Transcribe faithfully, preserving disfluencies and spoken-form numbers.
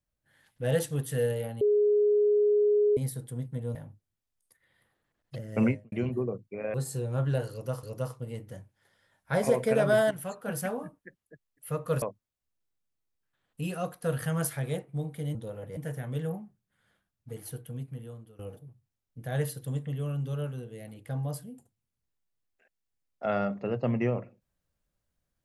بلاش بوت يعني. ايه ستمائة مليون يعني. آه. ستمائة مليون دولار يا. بص مبلغ ضخم ضخم جدا. اه عايزك كده كلام بقى بفلوس. نفكر سوا. فكر. اه ايه اكتر خمس حاجات ممكن انت دولار يعني انت تعملهم بال ستمائة مليون دولار دول؟ انت عارف ستمائة مليون دولار يعني كام مصري؟ آه، ثلاثة مليار.